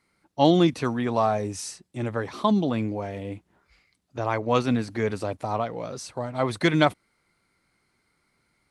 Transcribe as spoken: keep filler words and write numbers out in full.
only to realize in a very humbling way that I wasn't as good as I thought I was, right? I was good enough